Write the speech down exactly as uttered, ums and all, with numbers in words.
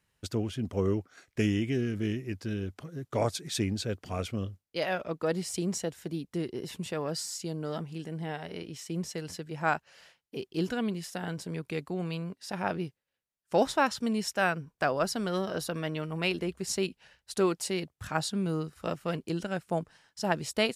stå sin prøve. Det er ikke ved et øh, godt iscenesat pressemøde. Ja, og godt iscenesat, fordi det synes jeg jo også siger noget om hele den her øh, iscenesættelse. Vi har øh, ældreministeren, som jo giver god mening. Så har vi forsvarsministeren, der jo også er med, og som man jo normalt ikke vil se stå til et pressemøde for, for en ældrereform. Så har vi stats